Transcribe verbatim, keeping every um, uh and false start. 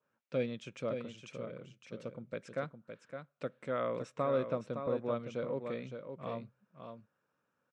To je niečo, čo, je, niečo, čo, čo, je, čo je celkom pecka. Tak, tak stále je tam ten problém, že OK, že okay um, um,